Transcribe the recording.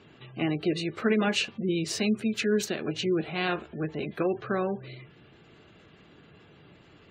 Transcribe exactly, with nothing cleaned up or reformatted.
And it gives you pretty much the same features that what you would have with a GoPro.